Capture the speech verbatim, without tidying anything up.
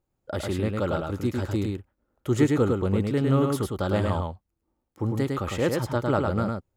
आशिल्ले कलाकृती खातीर तुजे कल्पनेंतले नग सोदतालें हांव, पूण ते कशेच हाताक लागनात.